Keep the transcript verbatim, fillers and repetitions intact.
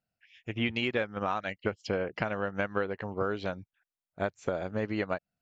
If you need a mnemonic just to kind of remember the conversion, that's uh, maybe you might